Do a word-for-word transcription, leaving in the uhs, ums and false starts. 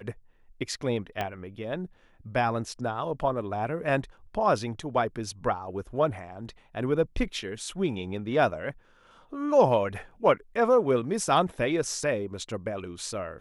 exclaimed Adam again, balanced now upon a ladder and pausing to wipe his brow with one hand and with a picture swinging in the other. "Lord, whatever will Miss Anthea say, Mister Bellew, sir?"